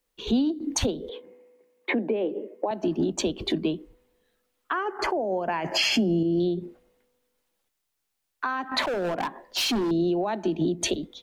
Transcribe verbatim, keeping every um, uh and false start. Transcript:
he take today? What did he take today? Atora chi. Atora chi. What did he take?